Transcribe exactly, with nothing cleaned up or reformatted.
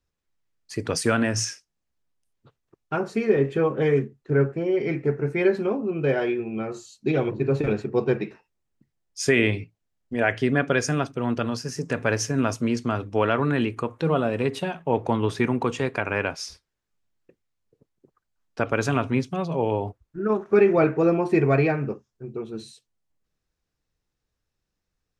situaciones. Ah, sí, de hecho, eh, creo que el que prefieres, ¿no? Donde hay unas, digamos, situaciones hipotéticas. Sí, mira, aquí me aparecen las preguntas, no sé si te aparecen las mismas, volar un helicóptero a la derecha o conducir un coche de carreras. ¿Te aparecen las mismas o No, pero igual podemos ir variando. Entonces,